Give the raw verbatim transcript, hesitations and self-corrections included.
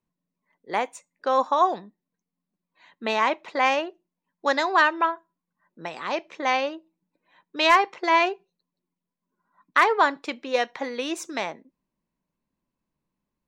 Let's go home. May I play? 我能玩吗？ May I play? May I play? I want to be a policeman.